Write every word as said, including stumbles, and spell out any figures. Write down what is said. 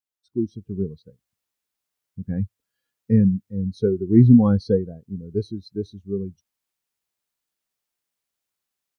exclusive to real estate. Okay, and and so the reason why I say that, you know, this is this is really